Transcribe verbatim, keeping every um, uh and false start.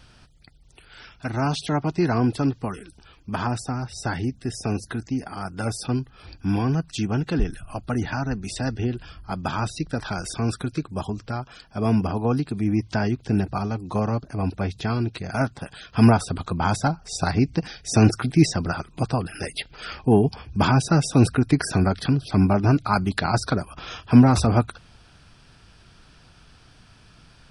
राष्ट्रपति रामचंद्र पौडेल भाषा, साहित्य, संस्कृति आ दर्शन मानव जीवन के लेल अपरिहार्य विषय भेल आ भाषिक तथा सांस्कृतिक बहुलता एवं भौगोलिक विविधता युक्त नेपालक गौरव एवं पहचान के अर्थ हमरा सबक भाषा, साहित्य, संस्कृति सब रहल बतौलन अछि। ओ भाषा संस्कृतिक संरक्षण, संवर्धन आ विकास करब हमरा सबक